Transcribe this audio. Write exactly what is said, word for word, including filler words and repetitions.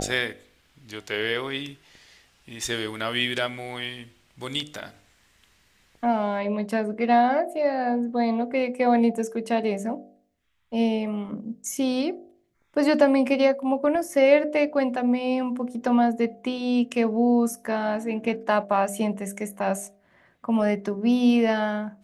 no sé, yo te veo y, y se ve una vibra muy bonita. Ay, muchas gracias. Bueno, qué, qué bonito escuchar eso. Em, sí, pues yo también quería como conocerte. Cuéntame un poquito más de ti, qué buscas, en qué etapa sientes que estás como de tu vida.